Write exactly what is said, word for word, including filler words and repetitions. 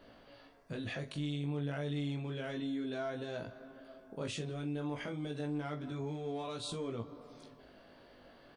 الحكيم العليم العلي الأعلى، وأشهد أن محمدًا عبده ورسوله.